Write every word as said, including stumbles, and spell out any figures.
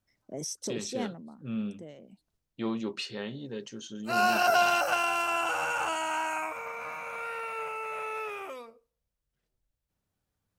呃走线了嘛。嗯，对，有有便宜的，就是用那种。